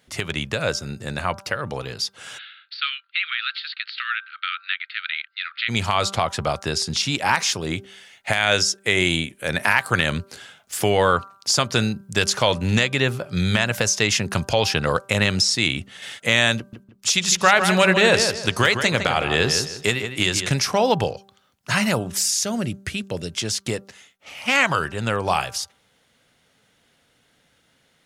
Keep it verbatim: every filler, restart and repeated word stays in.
negativity does and, and how terrible it is. So anyway, let's just get started about negativity. You know, Jamie Haas talks about this, and she actually has a an acronym for something that's called negative manifestation compulsion, or N M C. And she describes in what it is. The great thing about it is it is controllable. I know so many people that just get hammered in their lives.